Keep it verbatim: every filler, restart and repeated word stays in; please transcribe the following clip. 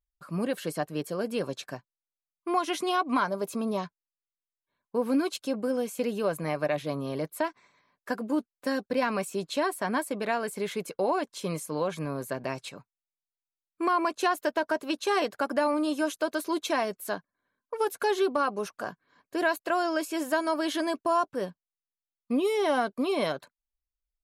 Хмурившись, ответила девочка. «Можешь не обманывать меня». У внучки было серьезное выражение лица, как будто прямо сейчас она собиралась решить очень сложную задачу. «Мама часто так отвечает, когда у нее что-то случается. Вот скажи, бабушка, ты расстроилась из-за новой жены папы?» «Нет, нет».